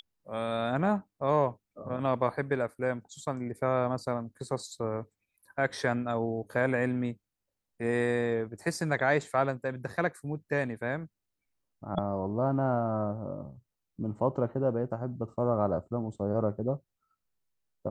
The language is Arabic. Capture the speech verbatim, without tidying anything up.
آه، انا اه اه. انا بحب الافلام خصوصا اللي فيها مثلا قصص آه، اكشن او خيال علمي. إيه، بتحس انك عايش في عالم تاني، بتدخلك في مود تاني، فاهم؟ آه والله انا من فتره كده بقيت احب اتفرج على افلام قصيره كده.